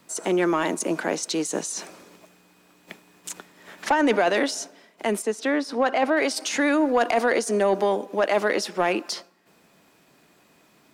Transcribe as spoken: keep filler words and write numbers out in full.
and your minds in Christ Jesus. Finally, brothers and sisters, whatever is true, whatever is noble, whatever is right,